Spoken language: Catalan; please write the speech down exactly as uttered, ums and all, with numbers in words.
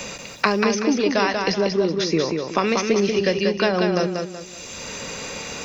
El més complicat és la producció, fa més significatiu cada un dels